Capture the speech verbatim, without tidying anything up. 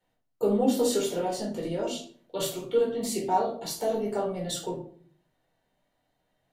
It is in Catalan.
Com molts dels seus treballs anteriors, l'estructura principal està radicalment esculpida.